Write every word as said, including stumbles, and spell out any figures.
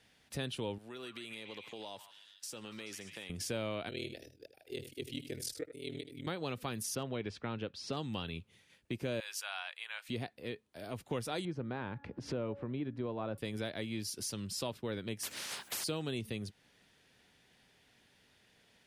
potential of really being able to pull off some amazing things. So, I mean, if if you can, you might want to find some way to scrounge up some money, because uh, you know, if you, ha- it, of course, I use a Mac, so for me to do a lot of things, I, I use some software that makes so many things